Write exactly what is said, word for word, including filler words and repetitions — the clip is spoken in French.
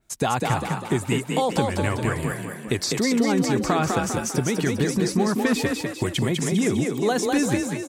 StockCalc is the ultimate no-brainer. It streamlines your processes to make your business more efficient, which makes you less busy.